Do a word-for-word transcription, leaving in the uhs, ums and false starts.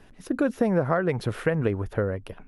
It's a good thing the Harlings are friendly with her again.